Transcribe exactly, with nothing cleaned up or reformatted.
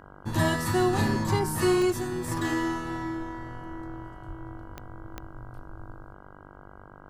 That's the winter season's here.